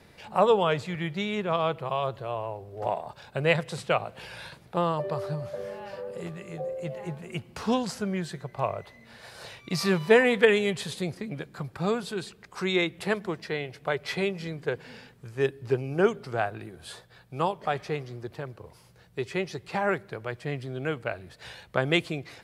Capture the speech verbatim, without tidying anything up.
Otherwise, you do dee da da da wah, and they have to start. It, it, it, it, it pulls the music apart. It's a very, very interesting thing that composers create tempo change by changing the, the, the note values, not by changing the tempo. They change the character by changing the note values, by making